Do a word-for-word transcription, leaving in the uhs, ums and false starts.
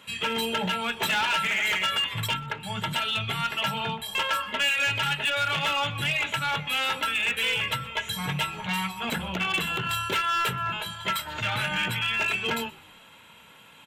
तू हो चाहे मुसलमान हो, मेरे नजरों में सब मेरे संतान हो। चाहे हिंदू